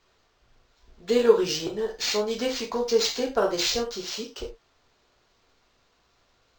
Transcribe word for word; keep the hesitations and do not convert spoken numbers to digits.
Dès l'origine, son idée fut contestée par des scientifiques